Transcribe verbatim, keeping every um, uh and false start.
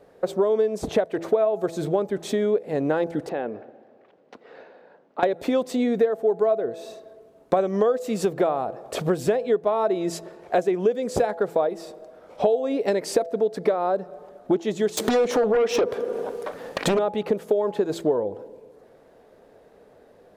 That's Romans chapter twelve, verses one through two and nine through ten. I appeal to you, therefore, brothers, by the mercies of God, to present your bodies as a living sacrifice, holy and acceptable to God, which is your spiritual worship. Do not be conformed to this world,